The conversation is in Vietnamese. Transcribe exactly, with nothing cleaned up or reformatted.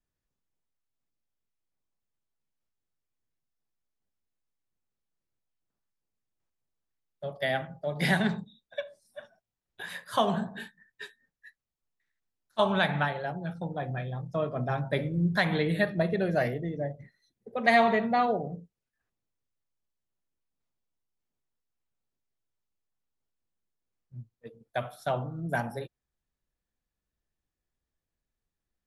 Tốn kém, tốn kém. Không, không lành mạnh lắm, không lành mạnh lắm. Tôi còn đang tính thanh lý hết mấy cái đôi giày ấy đi đây, có đeo đến đâu. Mình tập sống giản dị.